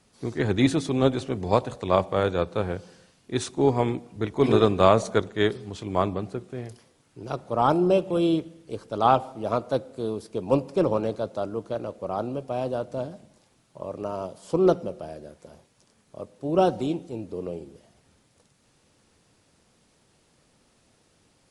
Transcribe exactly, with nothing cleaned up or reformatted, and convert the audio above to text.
क्योंकि हदीस और सुन्नत जिसमें बहुत इख्तलाफ पाया जाता है, इसको हम बिल्कुल नज़रअंदाज करके मुसलमान बन सकते हैं ना। कुरान में कोई इख्तलाफ यहाँ तक उसके मुंतकिल होने का ताल्लुक़ है ना कुरान में पाया जाता है और ना सुन्नत में पाया जाता है, और पूरा दीन इन दोनों ही में।